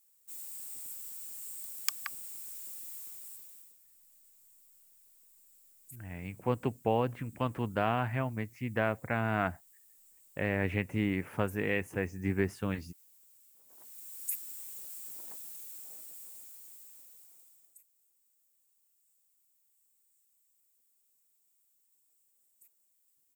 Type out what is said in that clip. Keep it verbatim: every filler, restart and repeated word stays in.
É, enquanto pode, enquanto dá, realmente dá para a gente fazer essas diversões.